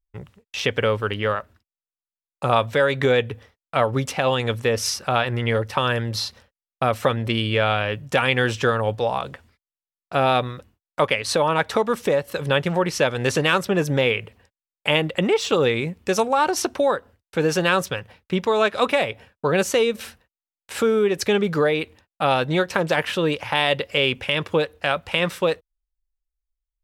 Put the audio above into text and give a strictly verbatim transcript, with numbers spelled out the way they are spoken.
ship it over to Europe. Uh, very good uh, retelling of this uh, in the New York Times uh, from the uh, Diners Journal blog. Um, okay, so on October fifth of nineteen forty-seven, this announcement is made. And initially, there's a lot of support for this announcement. People are like, okay, we're going to save food. It's going to be great. Uh, the New York Times actually had a pamphlet, uh, pamphlet